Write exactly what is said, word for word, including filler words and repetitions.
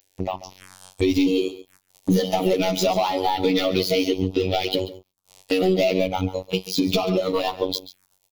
Vì thì dân tộc Việt Nam sẽ hòa lại với nhau để xây dựng một tương lai chung. Cái vấn đề là đang có cái sự chọn lựa của đảng Cộng sản.